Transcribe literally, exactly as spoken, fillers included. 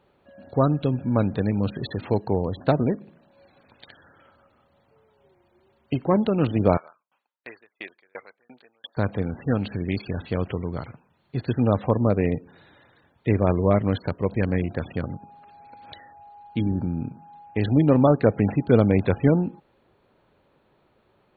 ¿Cuánto mantenemos ese foco estable? ¿Y cuánto nos divaga? Es decir, que de repente nuestra atención se dirige hacia otro lugar. Esta es una forma de evaluar nuestra propia meditación. Y es muy normal que al principio de la meditación